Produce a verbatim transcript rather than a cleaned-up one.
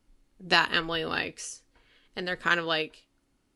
that Emily likes. And they're kind of like